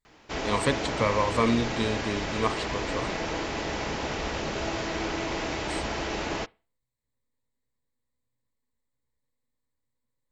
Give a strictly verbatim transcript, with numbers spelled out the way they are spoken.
Et en fait, tu peux avoir vingt minutes de, de, de marche, quoi, tu vois.